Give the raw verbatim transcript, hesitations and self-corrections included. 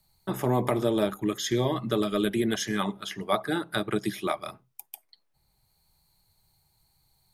Forma part de la col·lecció de la Galeria Nacional Eslovaca a Bratislava.